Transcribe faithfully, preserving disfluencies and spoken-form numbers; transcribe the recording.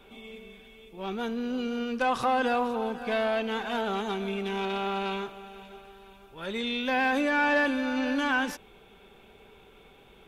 ومن دخله كان آمنا ولله على الناس